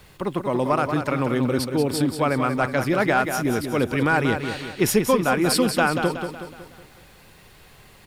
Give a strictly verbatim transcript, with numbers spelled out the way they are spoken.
Protocollo varato il tre novembre scorso, il quale manda a casa i ragazzi delle scuole primarie e secondarie soltanto